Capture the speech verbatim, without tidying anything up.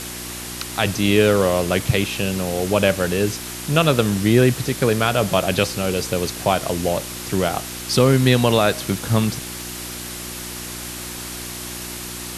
idea or location or whatever it is. None of them really particularly matter, but I just noticed there was quite a lot throughout. So, Mere Modelites, we've come to